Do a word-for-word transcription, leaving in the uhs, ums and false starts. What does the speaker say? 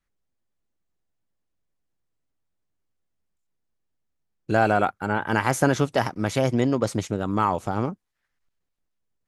لا لا لا، انا انا حاسس انا شفت مشاهد منه بس مش مجمعه، فاهمه؟